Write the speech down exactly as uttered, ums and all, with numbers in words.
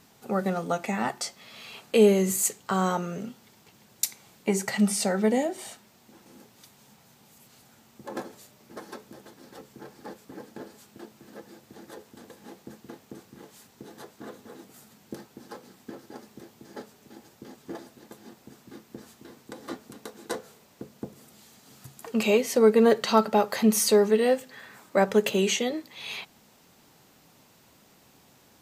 we're going to look at is um, is conservative, okay, so we're going to talk about conservative replication.